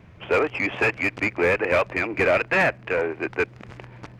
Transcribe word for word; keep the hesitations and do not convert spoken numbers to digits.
so that you said you'd be glad to help him get out of debt. Uh, that, that